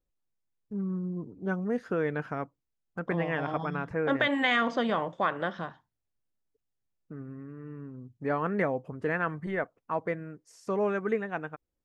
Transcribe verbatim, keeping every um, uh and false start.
อืมยังไม่เคยนะครับมันอ๋อเป็นยังไงล่ะครับอนาเธอร์เนี่ยมันเป็นแนวสยองขวัญนะคะอืมเดี๋ยวงั้นเดี๋ยวผมจะแนะนำพี่แบบเอาเป็นโซโล่เลเวลลิ่งแล้วกันนะครับ